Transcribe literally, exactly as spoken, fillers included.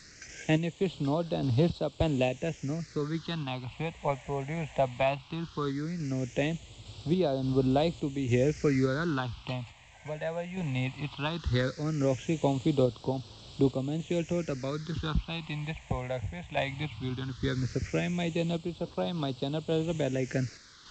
And if it's not, then hit up and let us know so we can negotiate or produce the best deal for you in no time. We are and would like to be here for you a lifetime. Whatever you need, it's right here on roxy comfy dot com. Do comment your thought about this website in this product. Please like this video, and if you have not subscribed my channel, please subscribe my channel, press the bell icon.